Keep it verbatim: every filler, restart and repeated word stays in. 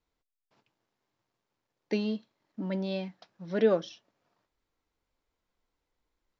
ты мне врешь